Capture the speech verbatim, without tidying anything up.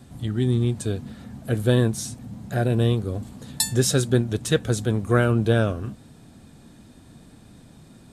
You really need to advance at an angle. This has been, the tip has been ground down.